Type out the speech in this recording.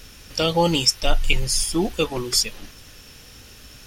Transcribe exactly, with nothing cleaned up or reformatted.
Protagonista en su evolución.